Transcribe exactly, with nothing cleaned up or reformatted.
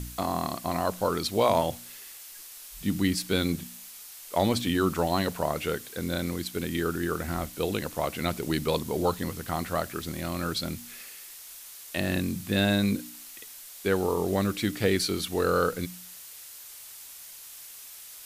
uh, on our part as well. We spend almost a year drawing a project, and then we spend a year to a year and a half building a project. Not that we build it, but working with the contractors and the owners. And and then there were one or two cases where